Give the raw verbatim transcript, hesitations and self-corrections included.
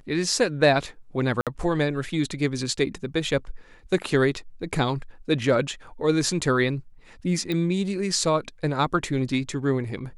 It is said that, whenever a poor man refused to give his estate to the bishop, the curate, the count, the judge, or the centurion, these immediately sought an opportunity to ruin him.